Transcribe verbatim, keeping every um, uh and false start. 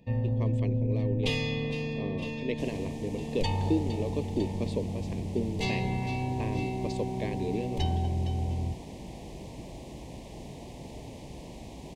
ที่ความฝันของเราเนี่ยในขณะหลับเนี่ยมันเกิดขึ้นแล้วก็ถูกผสมผสานปรุงแต่งตามประสบการณ์หรือเรื่องราว